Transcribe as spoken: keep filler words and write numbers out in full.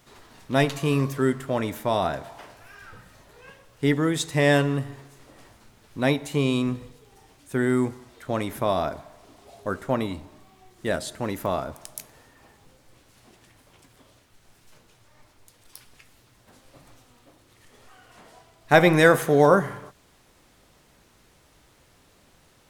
nineteen through twenty-five. Hebrews ten, nineteen through twenty-five, or twenty, yes, twenty-five. Having therefore